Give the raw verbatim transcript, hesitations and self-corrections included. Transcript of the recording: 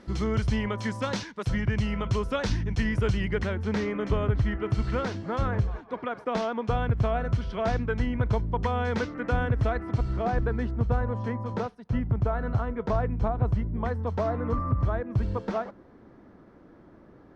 Du würdest niemals gesagt, was wir dir niemand bloß sein. In dieser Liga teilzunehmen war dein Spielplatz zu klein. Nein, doch bleibst daheim, um deine Zeilen zu schreiben. Denn niemand kommt vorbei, um mit dir deine Zeit zu vertreiben. Denn nicht nur dein Ohr stinkt, so dass sich tief in deinen Eingeweiden Parasiten meist verweilen und zu treiben sich verbreiten.